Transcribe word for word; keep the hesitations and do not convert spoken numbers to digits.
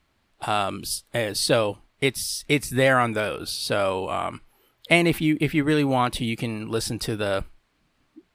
Um, so it's it's there on those. So um, and if you if you really want to, you can listen to the